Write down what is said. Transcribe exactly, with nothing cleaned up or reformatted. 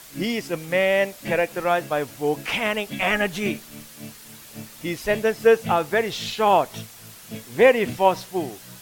He is a man characterized by volcanic energy. His sentences are very short, very forceful,